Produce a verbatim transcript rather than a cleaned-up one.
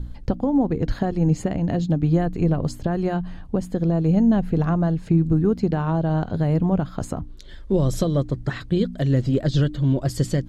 تقوم بإدخال نساء أجنبيات إلى أستراليا واستغلالهن في العمل في بيوت دعارة غير مرخصة. وسلط التحقيق الذي أجرته مؤسسات